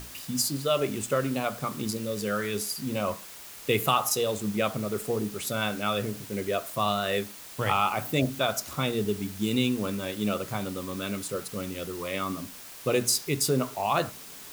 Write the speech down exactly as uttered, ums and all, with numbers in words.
pieces of it. You're starting to have companies in those areas, you know, they thought sales would be up another forty percent. Now they think they're going to be up five. Right. Uh, I think that's kind of the beginning when the, you know, the kind of the momentum starts going the other way on them. But it's it's an odd